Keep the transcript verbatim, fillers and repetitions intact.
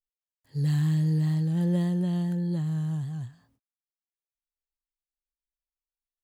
La la la la la la.